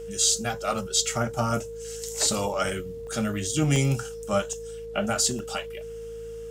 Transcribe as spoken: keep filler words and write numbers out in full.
just snapped out of its tripod. So I'm kind of resuming, but I've not seen the pipe yet.